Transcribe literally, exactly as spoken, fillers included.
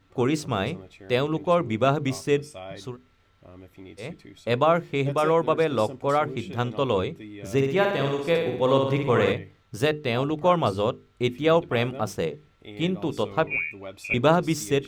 কৰিশ্মাই তেওঁলোকৰ বিবাহ বিচ্ছেদ এবাৰ শেষবাৰৰ বাবে লগ কৰাৰ সিদ্ধান্ত লয় যেতিয়া তেওঁলোকে উপলব্ধি কৰে যে তেওঁলোকৰ মাজত এতিয়াও প্ৰেম আছে, কিন্তু তথাপি বিবাহ বিচ্ছেদ